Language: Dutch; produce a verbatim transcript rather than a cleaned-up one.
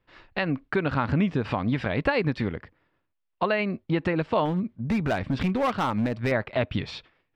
En kunnen gaan genieten van je vrije tijd natuurlijk. Alleen je telefoon, die blijft misschien doorgaan met werkappjes.